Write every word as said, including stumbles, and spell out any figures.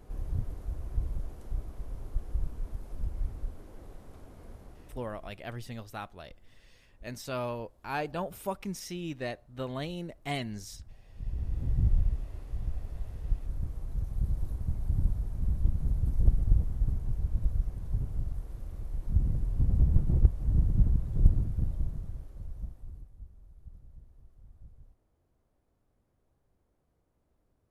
Flora, like every single stoplight. And so I don't fucking see that the lane ends.